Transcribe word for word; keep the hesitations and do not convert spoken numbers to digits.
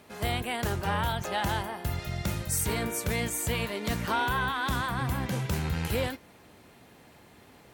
Thinking about ya since receiving your card. Can't